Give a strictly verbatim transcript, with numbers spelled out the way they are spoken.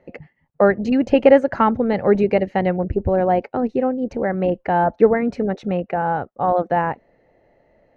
Or do you take it as a compliment, or do you get offended when people are like, oh, you don't need to wear makeup, you're wearing too much makeup, all of that?